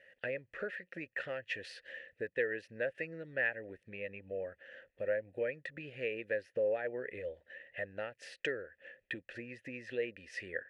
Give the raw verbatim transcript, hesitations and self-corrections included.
I am perfectly conscious that there is nothing the matter with me any more, but I am going to behave as though I were ill, and not stir, to please these ladies here.